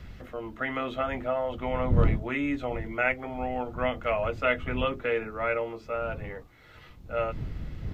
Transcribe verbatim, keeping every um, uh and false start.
From Primo's Hunting Calls, going over a Wheeze on a Magnum Roar grunt call. It's actually located right on the side here. Uh,